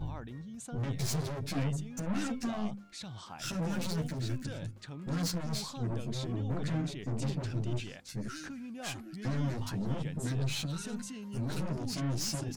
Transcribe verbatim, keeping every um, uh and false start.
二零一三年，北京、香港、上海、广州、深圳、成都、武汉等十六个城市建成地铁，客运量约一百亿人次，相信你们会不止一次的